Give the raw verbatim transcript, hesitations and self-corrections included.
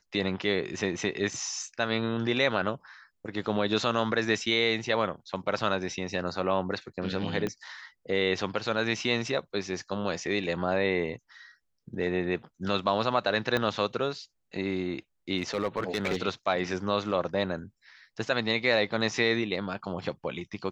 tienen que, se- se- es también un dilema, ¿no? Porque como ellos son hombres de ciencia, bueno, son personas de ciencia, no solo hombres, porque hay muchas Ujú. mujeres, eh, son personas de ciencia, pues es como ese dilema de, de, de- de nos vamos a matar entre nosotros y, y solo porque Ok. nuestros países nos lo ordenan. Entonces también tiene que ver ahí con ese dilema como geopolítico